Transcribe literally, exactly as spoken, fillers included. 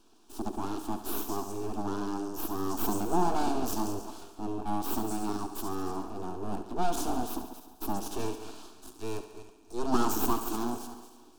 for the graphics that we utilize uh, from the mornings and, and uh, sending out uh, you know, new information, so to speak. We utilize the